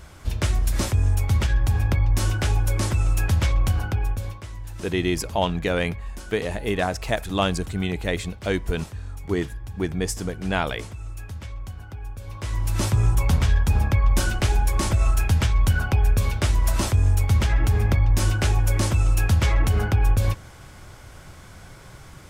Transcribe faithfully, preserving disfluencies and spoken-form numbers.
That it is ongoing, but it has kept lines of communication open with, with Mister McNally.